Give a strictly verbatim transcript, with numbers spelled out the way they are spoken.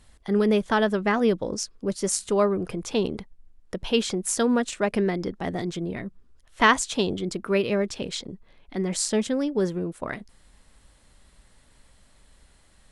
and when they thought of the valuables which this storeroom contained, the patience so much recommended by the engineer fast changed into great irritation, and there certainly was room for it.